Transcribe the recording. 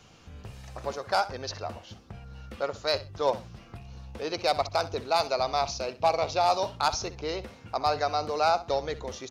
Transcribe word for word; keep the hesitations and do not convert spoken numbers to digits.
Appoggio qua e mesclamos. Perfetto. Vedete que é bastante blanda la massa. El pan rallado hace que amalgamándola tome consistencia.